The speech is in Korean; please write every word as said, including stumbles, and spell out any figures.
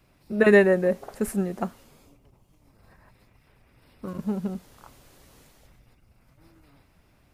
네네네네. 좋습니다. 음,